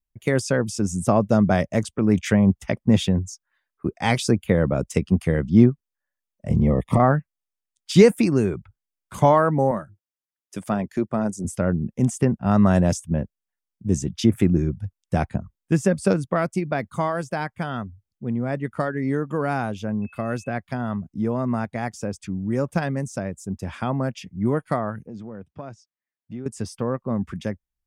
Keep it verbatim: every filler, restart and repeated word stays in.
Care services, it's all done by expertly trained technicians who actually care about taking care of you and your car. Jiffy Lube, car more. To find coupons and start an instant online estimate, visit jiffy lube dot com. This episode is brought to you by cars dot com. When you add your car to your garage on cars dot com, you'll unlock access to real-time insights into how much your car is worth. Plus, view its historical and projected